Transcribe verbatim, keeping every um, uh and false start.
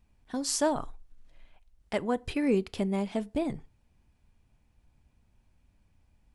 How so? At what period can that have been?